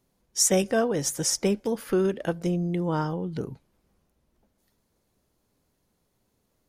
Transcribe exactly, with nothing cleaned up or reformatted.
Sago is the staple food of the Nuaulu.